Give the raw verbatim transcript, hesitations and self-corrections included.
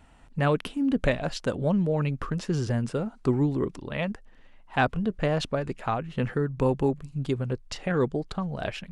Now it came to pass that one morning Princess Zenza, the ruler of the land, happened to pass by the cottage and heard Bobo being given a terrible tongue lashing.